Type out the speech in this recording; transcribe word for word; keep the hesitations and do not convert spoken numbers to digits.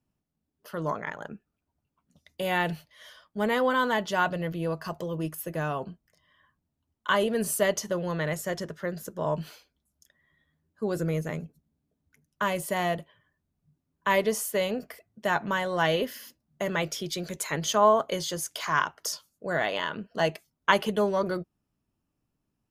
for Long Island. And when I went on that job interview a couple of weeks ago, I even said to the woman, I said to the principal, who was amazing, I said, I just think that my life and my teaching potential is just capped where I am. Like, I could no longer